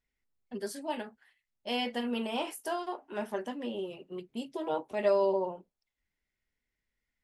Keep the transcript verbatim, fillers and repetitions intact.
Entonces, bueno, eh, terminé esto, me falta mi, mi título, pero